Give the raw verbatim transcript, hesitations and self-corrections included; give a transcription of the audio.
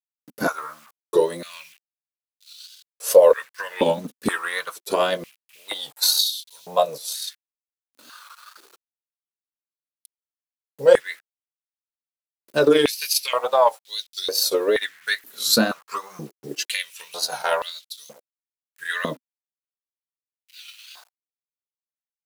pattern going on for a prolonged period of time, weeks, months, maybe. At least it started off with this really big sand plume which came from the Sahara to Europe.